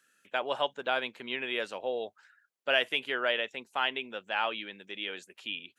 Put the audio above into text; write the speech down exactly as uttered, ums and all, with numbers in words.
That will help the diving community as a whole. But I think you're right. I think finding the value in the video is the key.